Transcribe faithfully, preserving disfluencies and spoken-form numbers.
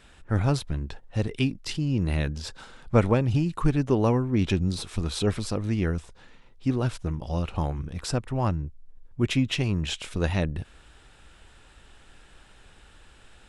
Her husband had eighteen heads, but when he quitted the lower regions for the surface of the earth, he left them all at home except one, which he changed for the head.